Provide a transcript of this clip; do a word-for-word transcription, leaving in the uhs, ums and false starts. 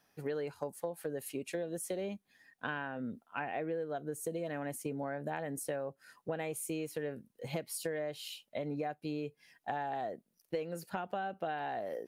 really hopeful for the future of the city. Um, I, I really love the city and I want to see more of that. And so when I see sort of hipsterish and yuppie uh, things pop up, uh,